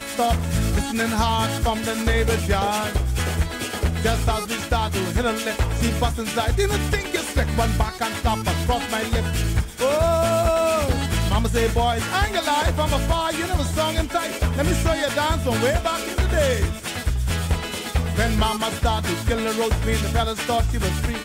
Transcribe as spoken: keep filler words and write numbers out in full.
Stop listening hard from the neighbor's yard. Just as we start to hit a lift, see what's inside. Didn't think you slick, run back and stop across my lips. Oh, mama say, boys, I ain't gonna lie, from afar you never sung him tight. Let me show you a dance from way back in the days. When mama started to kill the roast meat, the fellas thought she was free.